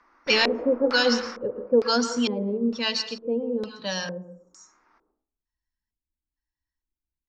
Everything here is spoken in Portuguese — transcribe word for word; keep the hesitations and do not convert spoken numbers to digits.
Eu acho que eu gosto, eu, que eu gosto em anime, que eu acho que tem outras.